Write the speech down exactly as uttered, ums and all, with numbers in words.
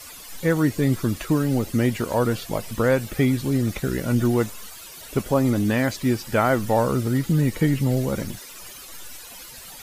Everything from touring with major artists like Brad Paisley and Carrie Underwood to playing the nastiest dive bars or even the occasional wedding.